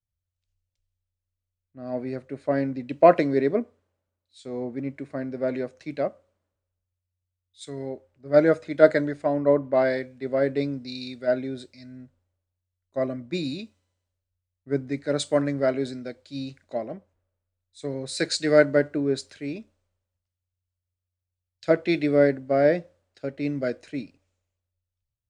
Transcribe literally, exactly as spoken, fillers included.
Now we have to find the departing variable. So we need to find the value of theta. So the value of theta can be found out by dividing the values in column B with the corresponding values in the key column. So six divided by two is three. thirty divided by thirteen by three.